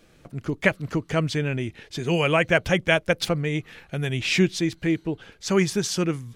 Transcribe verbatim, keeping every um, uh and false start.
Captain Cook. Captain Cook comes in and he says, oh, I like that, take that, that's for me. And then he shoots these people. So he's this sort of